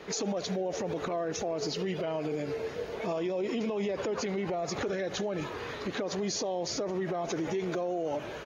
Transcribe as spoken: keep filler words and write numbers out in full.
so much more from Bakari as far as his rebounding. And, uh, you know, even though he had thirteen rebounds, he could have had twenty because we saw several rebounds that he didn't go or